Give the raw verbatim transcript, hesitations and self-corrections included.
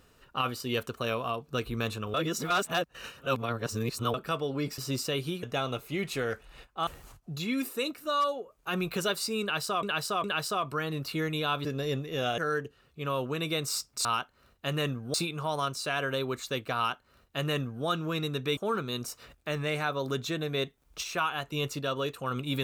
Obviously, you have to play, uh, like you mentioned, against that. No, a couple of weeks to say he down the future. Uh, do you think though? I mean, because I've seen, I saw, I saw, I saw Brandon Tierney obviously in, uh, heard you know a win against Scott, and then Seton Hall on Saturday, which they got, and then one win in the big tournament, and they have a legitimate shot at the N C double A tournament, even